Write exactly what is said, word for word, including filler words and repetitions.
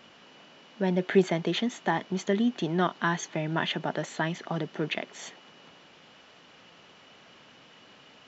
when the presentation started Mister Lee did not ask very much about the science or the projects